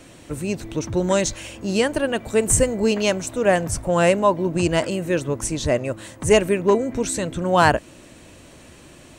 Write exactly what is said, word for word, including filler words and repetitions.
absorvido pelos pulmões e entra na corrente sanguínea misturando-se com a hemoglobina em vez do oxigênio, zero vírgula um por cento no ar.